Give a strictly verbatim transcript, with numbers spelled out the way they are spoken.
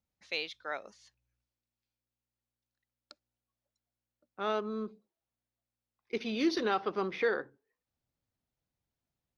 macrophage growth? Um, if you use enough of them, sure.